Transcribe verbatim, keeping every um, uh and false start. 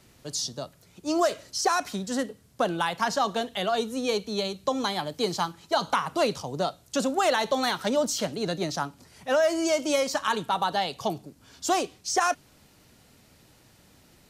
而持的，因为虾皮就是本来它是要跟 L A Z A D A 东南亚的电商要打对头的，就是未来东南亚很有潜力的电商。L A Z A D A 是阿里巴巴在控股，所以虾。